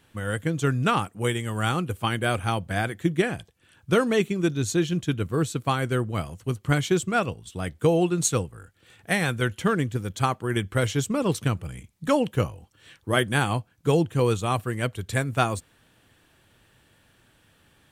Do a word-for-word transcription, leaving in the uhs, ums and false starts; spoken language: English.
Americans are not waiting around to find out how bad it could get. They're making the decision to diversify their wealth with precious metals like gold and silver. And they're turning to the top-rated precious metals company, Goldco. Right now, Goldco is offering up to ten thousand dollars